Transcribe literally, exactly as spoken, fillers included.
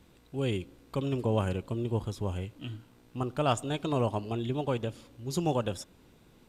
oui comme ni mu ko waxee rek comme ni ko xës waxee. man classe nekk na loo xam man li ma koy def musuma ko def